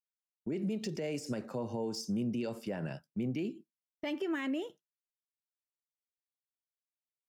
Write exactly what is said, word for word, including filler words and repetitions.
With me today is my co-host, Mindy Ofiana. Mindy? Thank you, Manny.